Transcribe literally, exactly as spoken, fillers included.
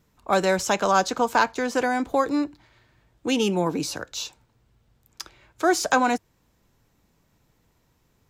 Are there psychological factors that are important? We need more research. First, I want to